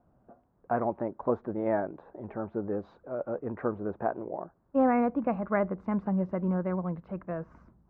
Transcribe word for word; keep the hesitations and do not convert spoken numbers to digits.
I don't think, close to the end in terms of this uh, in terms of this patent war. Yeah, I, mean, I think I had read that Samsung has said, you know, they're willing to take this